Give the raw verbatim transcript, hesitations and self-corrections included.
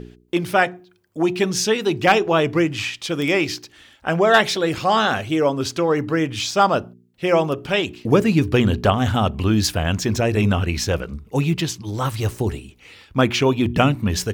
In fact, we can see the Gateway Bridge to the east, and we're actually higher here on the Story Bridge summit, here on the peak. Whether you've been a die-hard Blues fan since eighteen ninety-seven or you just love your footy, make sure you don't miss the